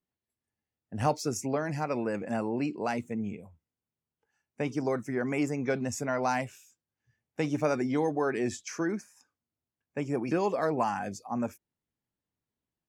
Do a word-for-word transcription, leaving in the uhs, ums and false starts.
and helps us learn how to live an elite life in you. Thank you, Lord, for your amazing goodness in our life. Thank you, Father, that your word is truth. Thank you that we build our lives on the